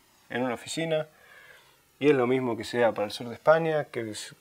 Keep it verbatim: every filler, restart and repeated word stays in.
en una oficina, y es lo mismo que sea para el sur de España, que